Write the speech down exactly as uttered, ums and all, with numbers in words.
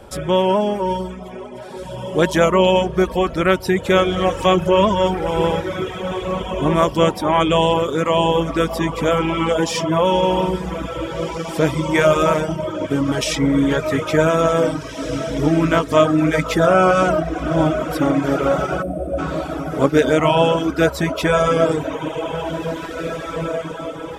وجرى بقدرتك القضاء ومضت على إرادتك الأشياء فهي بمشيتك دون قولك مؤتمرة وبإرادتك